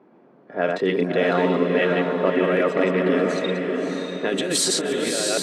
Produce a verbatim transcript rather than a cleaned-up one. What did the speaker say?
have taken down a man by the right hand. Now, just